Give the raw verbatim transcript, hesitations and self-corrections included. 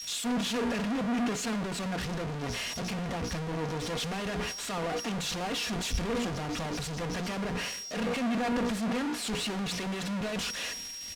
Surge a reabilitação da zona ribeirinha. A candidata Câmara dos Osmeira fala em desleixo e desprezo da atual Presidente da Câmara. A recandidata Presidente, socialista Inês de Medeiros,